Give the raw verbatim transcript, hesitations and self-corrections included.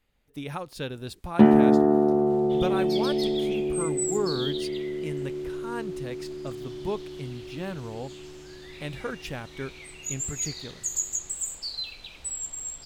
at the outset of this podcast, but I want to keep her words in the context of the book in general and her chapter in particular.